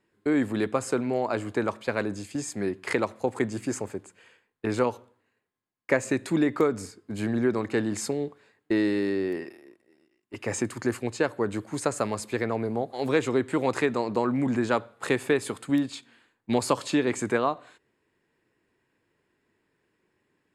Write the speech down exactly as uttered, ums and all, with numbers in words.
Eux, ils voulaient pas seulement ajouter leur pierre à l'édifice, mais créer leur propre édifice, en fait. Et genre, casser tous les codes du milieu dans lequel ils sont et, et casser toutes les frontières, quoi. Du coup, ça, ça m'inspire énormément. En vrai, j'aurais pu rentrer dans, dans le moule déjà préfet sur Twitch, m'en sortir, et cetera.